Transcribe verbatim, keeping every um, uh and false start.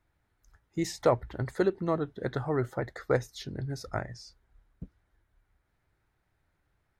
He stopped, and Philip nodded at the horrified question in his eyes.